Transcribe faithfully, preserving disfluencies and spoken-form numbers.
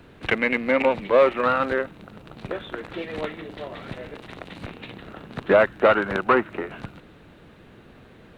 Too many memos buzz around there? Yes, sir. Kenny, what you want? Jack got it in his briefcase.